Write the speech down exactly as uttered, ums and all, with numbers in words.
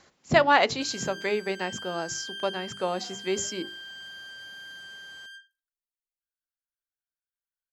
Sec one actually she's a very very nice girl, a super nice girl. She's very sweet.